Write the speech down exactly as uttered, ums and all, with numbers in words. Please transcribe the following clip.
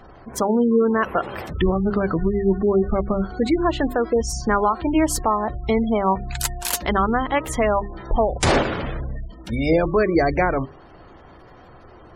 It's only you and that book. Do I look like a real boy, Papa? Would you hush and focus? Now walk into your spot, inhale, and on that exhale, pull. Yeah, buddy, I got him.